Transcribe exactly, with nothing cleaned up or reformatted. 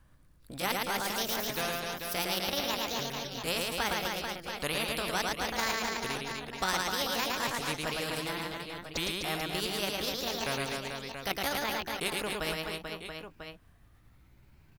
ਜਦ ਪਹੁੰਚਦੇ ਸਮੇਂ ਸੈਨੇਟਰੀ ਇਲਾਕੇ ਦੇਸ਼ ਭਰ ਵਿੱਚ ਤਰੇਹਠ ਤੋਂ ਵੱਧ ਪ੍ਰਧਾਨ ਮੰਤਰੀ ਭਾਰਤੀ ਜਨ ਔਸ਼ਧੀ ਪਰਿਯੋਜਨਾ ਪੀ ਐਮ ਡੀ ਦੀ ਅਪੀਲ ਕਰਨ ਘੱਟੋ ਘੱਟ ਇੱਕ ਰੁਪਏ